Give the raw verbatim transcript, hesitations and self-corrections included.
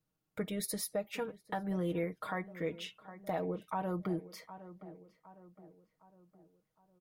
produced a Spectrum emulator cartridge that would auto-boot.